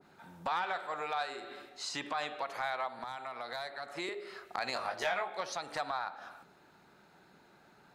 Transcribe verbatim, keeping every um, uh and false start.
बालकहरूलाई सिपाही पठाएर मार्न लगाएका थिए अनि हजारौंको संख्यामा